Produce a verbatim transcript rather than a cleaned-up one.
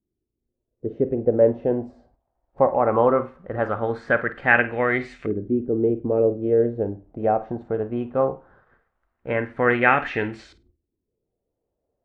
the shipping dimensions. For automotive, it has a whole separate categories for the vehicle make, model, years, and the options for the vehicle. And for the options,